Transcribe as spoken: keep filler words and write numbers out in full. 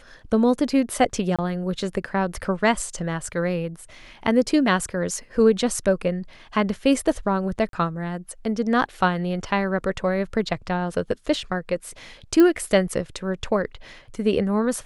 The multitude set to yelling, which is the crowd's caress to masquerades, and the two maskers, who had just spoken, had to face the throng with their comrades, and did not find the entire repertory of projectiles of the fish markets too extensive to retort to the enormous